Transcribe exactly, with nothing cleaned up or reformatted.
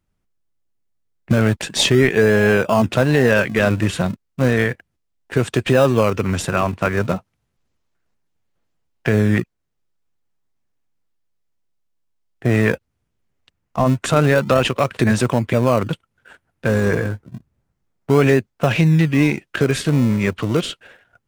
Evet, şey e, Antalya'ya geldiysen e, köfte piyaz vardır mesela Antalya'da. E, e, Antalya daha çok Akdeniz'de komple vardır. E, Böyle tahinli bir karışım yapılır.